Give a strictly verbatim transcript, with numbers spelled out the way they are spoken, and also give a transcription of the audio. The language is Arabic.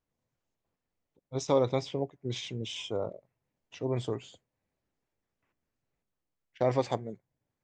لسه ولا ترانسفير ممكن مش مش مش اوبن سورس، مش عارف اسحب منه.